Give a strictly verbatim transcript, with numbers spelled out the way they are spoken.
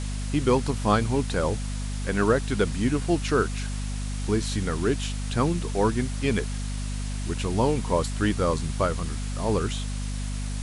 He built a fine hotel and erected a beautiful church, placing a rich, toned organ in it, which alone cost three thousand five hundred dollars.